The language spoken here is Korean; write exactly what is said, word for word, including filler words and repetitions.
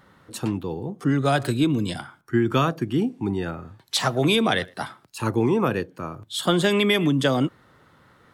천도 불가득이 무냐. 불가득이 무냐. 자공이 말했다. 자공이 말했다. 선생님의 문장은